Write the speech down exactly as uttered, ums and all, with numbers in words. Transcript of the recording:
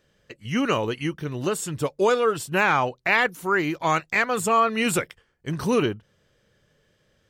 You know that you can listen to Oilers Now ad-free on Amazon Music, included